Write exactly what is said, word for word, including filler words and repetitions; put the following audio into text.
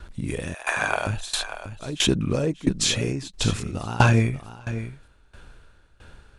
Yes, I should like a chance to fly.